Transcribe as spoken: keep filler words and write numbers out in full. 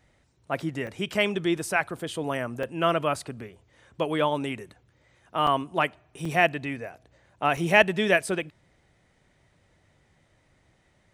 like he did. He came to be the sacrificial lamb that none of us could be, but we all needed. Um, like he had to do that. Uh, he had to do that so that